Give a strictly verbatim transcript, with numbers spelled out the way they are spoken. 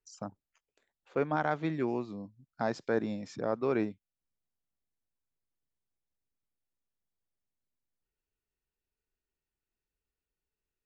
Nossa, foi maravilhoso a experiência, eu adorei.